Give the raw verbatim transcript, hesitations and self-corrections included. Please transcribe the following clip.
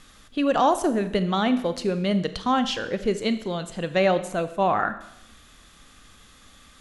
He would also have been mindful to amend the tonsure if his influence had availed so far.